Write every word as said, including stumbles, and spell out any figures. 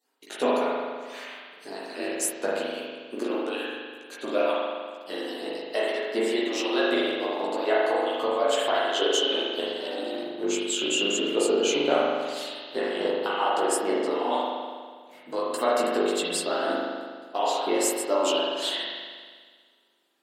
TikToka. Jest taki gruby, która ewidentnie wie dużo lepiej o, o to, jak komunikować fajne rzeczy. Już szybko sobie szukam. A, to jest nie to, bo dwa TikToki ci wysłałem. Och, jest, dobrze.